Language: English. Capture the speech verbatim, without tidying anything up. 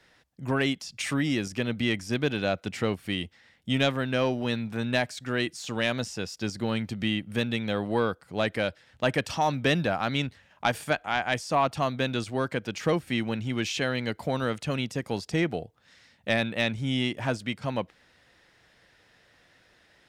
great tree is going to be exhibited at the trophy. You never know when the next great ceramicist is going to be vending their work, like a like a Tom Benda. I mean, I, fe- I, I saw Tom Benda's work at the trophy when he was sharing a corner of Tony Tickle's table, and and he has become a